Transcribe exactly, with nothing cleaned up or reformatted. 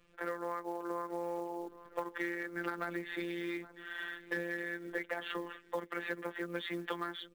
Pero lo hago, lo hago porque en el análisis eh, de casos por presentación de síntomas